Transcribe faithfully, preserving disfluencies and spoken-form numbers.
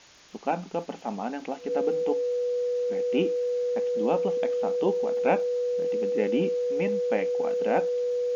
tukar ke persamaan yang telah kita bentuk. Berarti x dua plus x satu kuadrat berarti menjadi min p kuadrat